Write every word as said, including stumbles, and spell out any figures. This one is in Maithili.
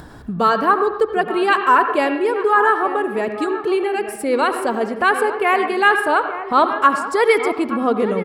बाधा मुक्त प्रक्रिया आ कैम्बियम द्वारा हमर वैक्यूम क्लीनरक सेवा सहजतासँ कयल गेलासँ हम आश्चर्यचकित भऽ गेलहुँ।